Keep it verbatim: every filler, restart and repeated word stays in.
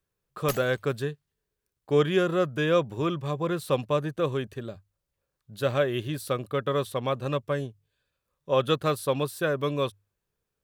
ଦୁଃଖଦାୟକ ଯେ କୋରିଅର୍‌ର ଦେୟ ଭୁଲ୍ ଭାବରେ ସମ୍ପାଦିତ ହୋଇଥିଲା, ଯାହା ଏହି ସଙ୍କଟର ସମାଧାନ ପାଇଁ ଅଯଥା ସମସ୍ୟା ଏବଂ ଅସ୍